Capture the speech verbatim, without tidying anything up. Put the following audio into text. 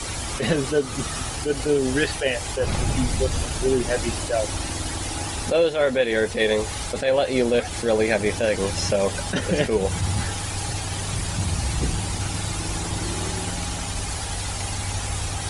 the, the, the wristbands that lift really heavy stuff. Those are a bit irritating, but they let you lift really heavy things, so it's cool.